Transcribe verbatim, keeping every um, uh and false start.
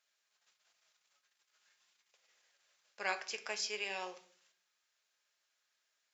практика сериал